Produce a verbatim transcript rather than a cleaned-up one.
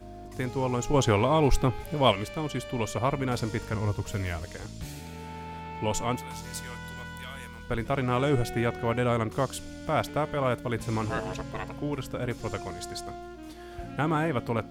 Tein tuolloin suosiolla alusta, ja valmista on siis tulossa harvinaisen pitkän odotuksen jälkeen. Los Angelesiin sijoittuva ja aiemman pelin tarinaa löyhästi jatkava Dead Island kaksi päästää pelaajat valitsemaan hahmonsa kuudesta eri protagonistista. Nämä eivät ole